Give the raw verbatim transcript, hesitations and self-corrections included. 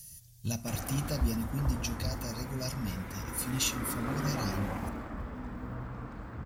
La partita viene quindi giocata regolarmente e finisce in favore ramo.